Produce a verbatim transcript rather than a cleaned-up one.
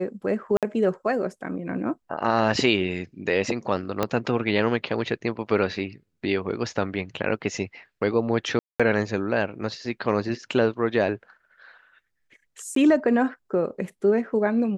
puedes jugar videojuegos también, ¿o no? Ah, sí, de vez en cuando, no tanto porque ya no me queda mucho tiempo, pero sí, videojuegos también, claro que sí. Juego mucho, pero en el celular. No sé si conoces Clash Royale. Sí lo conozco, estuve jugando